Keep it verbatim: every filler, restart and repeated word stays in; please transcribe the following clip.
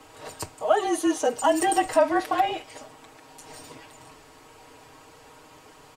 What is this, an under the cover fight?